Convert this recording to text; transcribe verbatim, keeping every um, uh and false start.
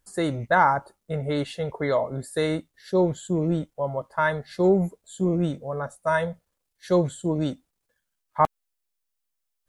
say bat in Haitian Creole. You say chauve-souris one more time. Chauve-souris. One last time. Chauve-souris.